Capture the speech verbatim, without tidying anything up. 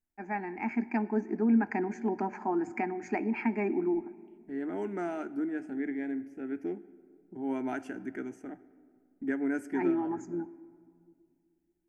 فعلًا آخر كام جزء دول ما كانوش لطاف خالص، كانوا مش لاقيين حاجة يقولوها. هي ما أول ما دنيا سمير غانم سابته وهو ما عادش قد كده الصراحة، جابوا ناس كده. أيوه مضبوط.